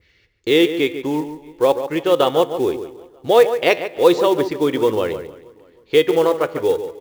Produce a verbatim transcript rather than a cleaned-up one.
এই কেকটোৰ প্ৰকৃত দামতকৈ মই এক পইচাও বেছি কৈ দিব নোৱাৰিম। সেইটো মনত ৰাখিব।